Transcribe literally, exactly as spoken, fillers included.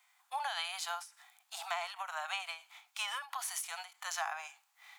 Uno de ellos, Ismael Bordavere, quedó en posesión de esta llave.